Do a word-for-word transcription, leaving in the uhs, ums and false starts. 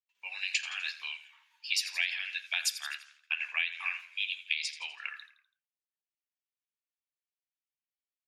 Born in Johannesburg, he's a right-handed batsman and a right-arm medium-pace bowler.